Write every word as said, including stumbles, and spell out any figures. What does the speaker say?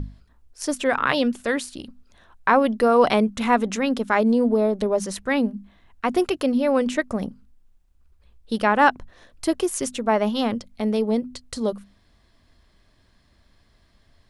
"Sister, I am thirsty. I would go and have a drink if I knew where there was a spring. I think I can hear one trickling." He got up, took his sister by the hand, and they went to look.